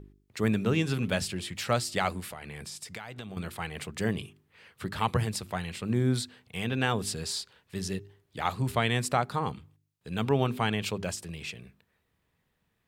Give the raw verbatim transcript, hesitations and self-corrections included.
Join the millions of investors who trust Yahoo Finance to guide them on their financial journey. For comprehensive financial news and analysis, visit yahoo finance dot com, the number one financial destination.